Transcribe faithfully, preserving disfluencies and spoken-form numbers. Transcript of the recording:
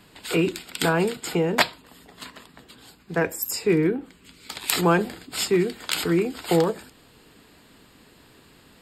eight, nine, ten. That's two. One, two, three, four,